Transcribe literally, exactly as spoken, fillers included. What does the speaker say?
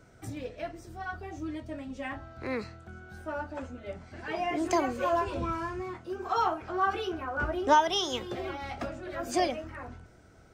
Gi, eu preciso falar com a Júlia também já. Hum. Preciso falar com a Júlia. Aí a então, Júlia fala com a Ana. Ô, oh, Laurinha, Laurinha. Laurinha. É, ô, Júlia. Júlia.